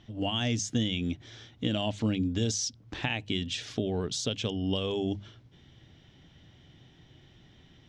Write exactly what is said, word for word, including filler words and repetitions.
wise thing in offering this package for such a low